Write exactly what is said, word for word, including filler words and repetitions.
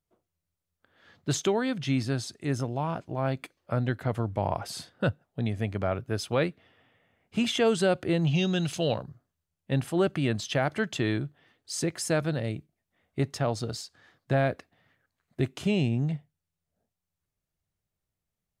The story of Jesus is a lot like Undercover Boss, when you think about it this way. He shows up in human form. In Philippians chapter two, six, seven, eight, it tells us that the king